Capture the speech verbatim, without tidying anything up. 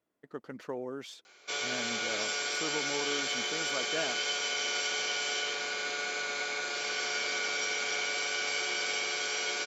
microcontrollers and uh, servo motors and things like that.